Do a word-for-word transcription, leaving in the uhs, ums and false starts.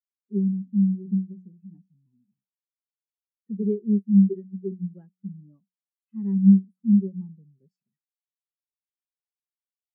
원하시는 모든 것을 행하셨나이다. 그들의 우상들은 은과 금이요 사람이 손으로 만든 것이다.